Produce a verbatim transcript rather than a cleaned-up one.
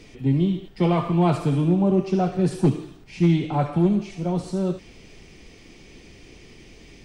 de mii, Ciolacul nu a scăzut numărul, ci l-a crescut. Și atunci vreau să